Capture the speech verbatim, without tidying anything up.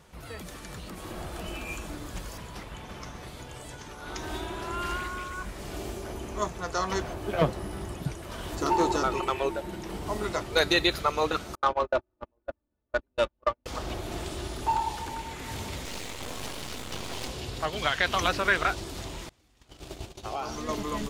Oh, nggak tahu nih. Jatuh, jatuh. Kena meledak. Oh, meledak. Enggak, dia dia kena meledak, kena meledak. Ada kurang cepat. Aku nggak ketok lasernya, Pak. Belum, belum, belum.